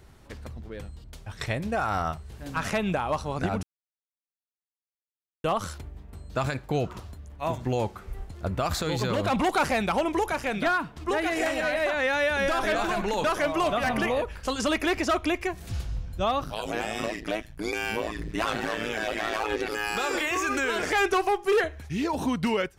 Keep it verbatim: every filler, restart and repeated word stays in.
Ik ga het gewoon proberen. Agenda. Agenda. Agenda. Wacht, wacht. Nou, moet... Dag. Dag en kop. Oh. Of blok. Ja, dag sowieso. Blok, blok, een blokagenda. Gewoon een blokagenda. Ja. Een blokagenda. Ja, ja, ja, ja, ja, ja. Dag en, dag en blok. Dag en blok. Dag ja, en blok. Zal, zal ik klikken? Zal ik klikken? Dag. Oh, nee. Klik. Nee. Ja, nee. Welke is het nu? Agenda op papier. Heel goed, doe het.